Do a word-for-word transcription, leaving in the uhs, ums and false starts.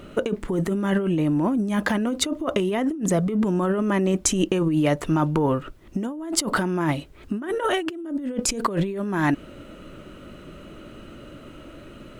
e puodho mar olemo nyaka nochopo e yadh mzabibu moro mane ti e wi yath mabor. Nowacho kamae, mano e gima biro tieko riyo man.